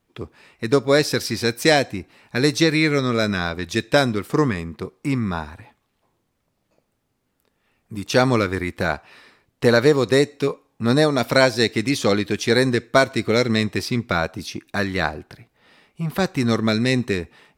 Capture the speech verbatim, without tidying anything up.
e dopo essersi saziati alleggerirono la nave, gettando il frumento in mare. Diciamo la verità, te l'avevo detto, non è una frase che di solito ci rende particolarmente simpatici agli altri. Infatti normalmente